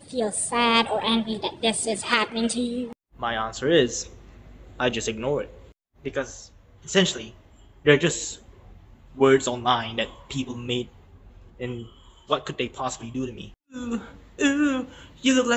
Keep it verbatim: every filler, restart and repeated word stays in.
feel sad or angry that this is happening to you? My answer is, I just ignore it. Because, essentially, they're just words online that people made, and what could they possibly do to me? Ooh, ooh, you look like